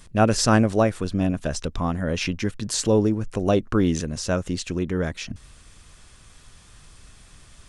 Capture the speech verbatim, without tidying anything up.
Not a sign of life was manifest upon her as she drifted slowly with the light breeze in a southeasterly direction.